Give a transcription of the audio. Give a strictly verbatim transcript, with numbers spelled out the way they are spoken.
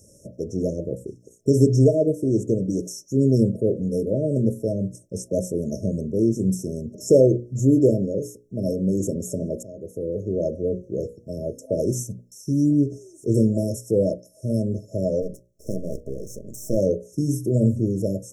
the geography. Because the geography is going to be extremely important later on in the film, especially in the home invasion scene. So Drew Daniels, my amazing cinematographer who I've worked with uh, twice, he is a master at handheld camera operations. So he's the one who's actually